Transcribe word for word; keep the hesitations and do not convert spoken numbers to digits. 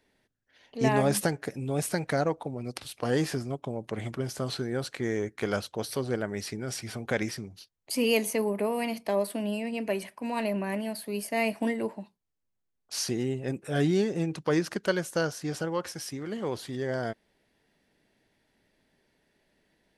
Y no es Claro. tan, ca- no es tan caro como en otros países, ¿no? Como por ejemplo en Estados Unidos, que, que los costos de la medicina sí son carísimos. Sí, el seguro en Estados Unidos y en países como Alemania o Suiza es un lujo. Sí, en- ahí en tu país, ¿qué tal está? ¿Sí es algo accesible o sí llega?